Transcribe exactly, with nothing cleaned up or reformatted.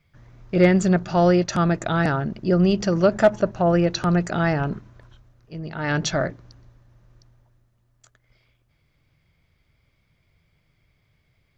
It ends in a polyatomic ion. You'll need to look up the polyatomic ion in the ion chart.